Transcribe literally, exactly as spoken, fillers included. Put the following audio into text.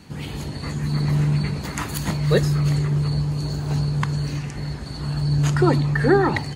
What? Good girl.